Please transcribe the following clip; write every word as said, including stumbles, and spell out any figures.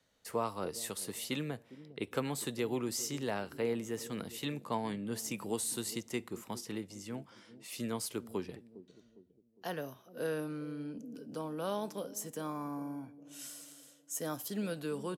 Histoire sur ce film et comment se déroule aussi la réalisation d'un film quand une aussi grosse société que France Télévisions finance le projet. Alors, euh, dans l'ordre, c'est un, c'est un film de retour.